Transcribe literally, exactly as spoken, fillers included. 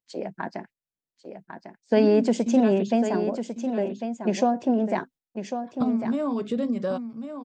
职业发展，职业发展。所以就是听你分享，就是听你分享，你说听你讲，你说听你讲。没有，我觉得你的没有。